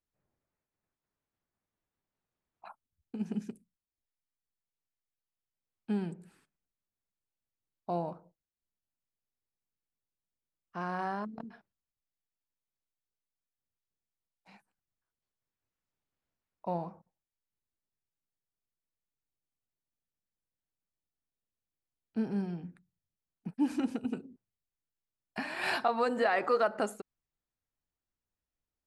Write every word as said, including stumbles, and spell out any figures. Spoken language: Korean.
응, 어. 아, 어. 응, 응. 아, 뭔지 알 것 같았어.